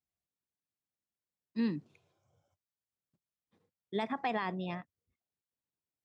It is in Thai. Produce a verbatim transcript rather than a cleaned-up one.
อืมและถ้าไปร้านเนี้ย